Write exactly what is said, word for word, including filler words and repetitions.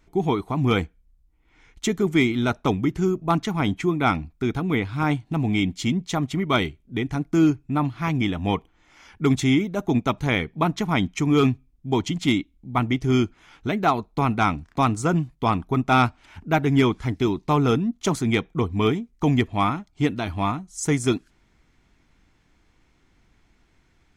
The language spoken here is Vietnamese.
Quốc hội khóa mười. Trên cương vị là Tổng Bí thư Ban Chấp hành Trung ương Đảng từ tháng mười hai năm một nghìn chín trăm chín mươi bảy đến tháng tư năm hai nghìn lẻ một, đồng chí đã cùng tập thể Ban Chấp hành Trung ương, Bộ Chính trị, Ban Bí thư, lãnh đạo toàn Đảng, toàn dân, toàn quân ta đạt được nhiều thành tựu to lớn trong sự nghiệp đổi mới, công nghiệp hóa, hiện đại hóa, xây dựng,